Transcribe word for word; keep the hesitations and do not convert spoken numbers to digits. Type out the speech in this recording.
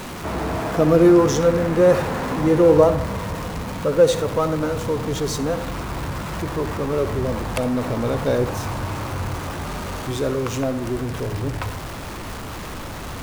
Kamerayı orijinalinde yeri olan bagaj kapağının hemen sol köşesine tripod kamera kullandık. Damla kamera gayet güzel, orijinal bir görüntü oldu.